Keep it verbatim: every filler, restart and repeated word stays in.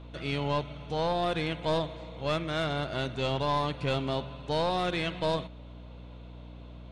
والطارق وما أدراك ما الطارق